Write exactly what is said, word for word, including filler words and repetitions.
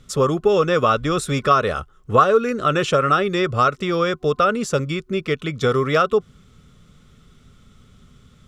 સ્વરૂપો અને વાદ્યો સ્વીકાર્યા, વાયોલિન અને શરણાઈને ભારતીયોએ પોતાની સંગીતની કેટલીક જરૂરિયાતો